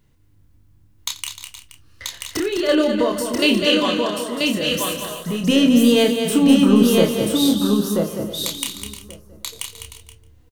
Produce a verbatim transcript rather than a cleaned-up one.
Three yellow box wey dey on wey dey near two blue circles.